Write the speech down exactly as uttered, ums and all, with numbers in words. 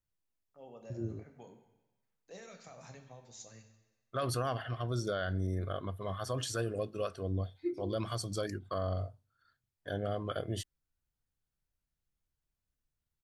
هو ده انا مم. بحبه قوي. ده ايه رايك في عبد الحليم حافظ صحيح؟ لا بصراحة عبد الحليم حافظ يعني ما, ما ما حصلش زيه لغاية دلوقتي، والله والله ما حصل زيه. ف يعني ما ما- مش